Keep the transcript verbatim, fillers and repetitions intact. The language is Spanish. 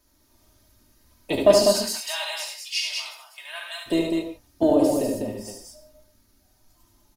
Espacios axilares y yemas generalmente pubescentes.